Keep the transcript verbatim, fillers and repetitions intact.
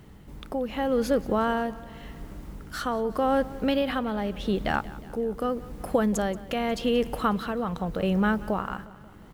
กูแค่รู้สึกว่าเขาก็ไม่ได้ทำอะไรผิดอ่ะกูก็ควรจะแก้ที่ความคาดหวังของตัวเองมากกว่า